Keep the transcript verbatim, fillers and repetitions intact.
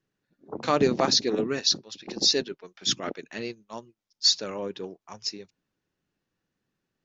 Cardiovascular risk must be considered when prescribing any non-steroidal anti-inflammatory.